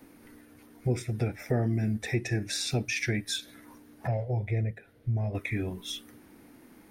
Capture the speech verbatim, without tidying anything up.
Most of the fermentative substrates are organic molecules.